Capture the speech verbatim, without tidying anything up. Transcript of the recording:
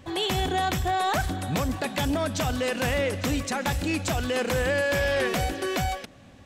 মনটা কেন চলে রে তুই ছাড়া কি চলে রে